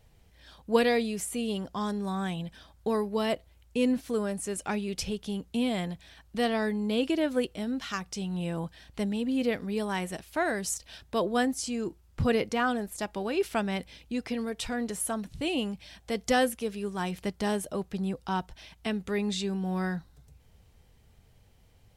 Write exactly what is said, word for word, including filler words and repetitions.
What are you seeing online, or what influences are you taking in that are negatively impacting you that maybe you didn't realize at first, but once you put it down and step away from it, you can return to something that does give you life, that does open you up and brings you more